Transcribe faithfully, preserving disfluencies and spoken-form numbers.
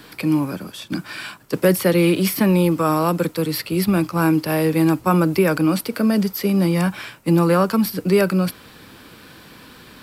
novērošana. Tāpēc arī īstenībā laboratoriski izmeklējumi tā ir viena pamatdiagnostika medicīna, ja, viena no lielākām diagnostika.